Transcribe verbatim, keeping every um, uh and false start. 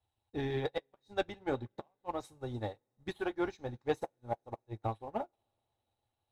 Ee, en başında bilmiyorduk. Daha sonrasında yine bir süre görüşmedik vesaire üniversite başladıktan sonra.